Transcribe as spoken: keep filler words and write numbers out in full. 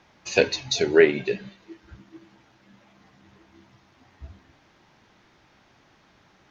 Fit to read.